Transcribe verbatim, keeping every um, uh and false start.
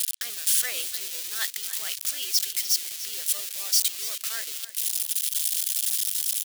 I'm afraid you will not be quite pleased because it will be a vote lost to your party.